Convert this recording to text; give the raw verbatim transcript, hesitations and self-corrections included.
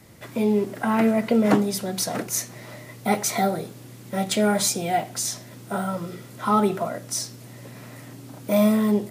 And I recommend these websites: Xheli, Nitro R C X, um, Hobby Parts, and